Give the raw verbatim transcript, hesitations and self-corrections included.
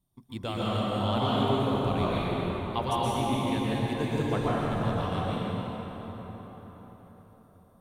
ഇതാണ് ആരോഗ്യം പറയുന്നത്. അവ സ്ഥിരീകരിക്കാൻ വിദഗ്ധ പഠനം